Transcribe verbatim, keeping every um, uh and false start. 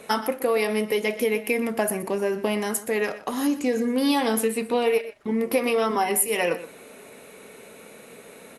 Ah, porque obviamente ella quiere que me pasen cosas buenas, pero, ay, Dios mío, no sé si podría como que mi mamá hiciera lo